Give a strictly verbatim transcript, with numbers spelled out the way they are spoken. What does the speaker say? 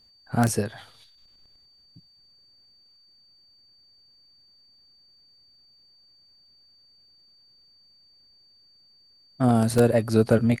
हाँ सर। हाँ sir, exothermic